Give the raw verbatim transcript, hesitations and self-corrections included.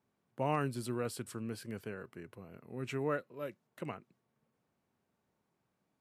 Barnes is arrested for missing a therapy appointment. Which are like, come on.